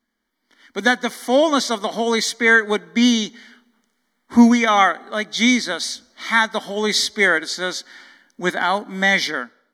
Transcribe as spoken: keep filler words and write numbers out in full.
But that the fullness of the Holy Spirit would be who we are. Like Jesus had the Holy Spirit, it says, without measure.